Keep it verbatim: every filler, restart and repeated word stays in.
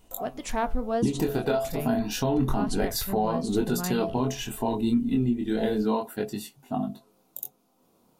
Liegt der Verdacht auf einen Schon-Komplex vor, wird das therapeutische Vorgehen individuell sorgfältig geplant.